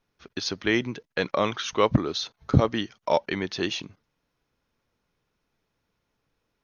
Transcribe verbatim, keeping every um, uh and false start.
is a blatant and unscrupulous copy or imitation.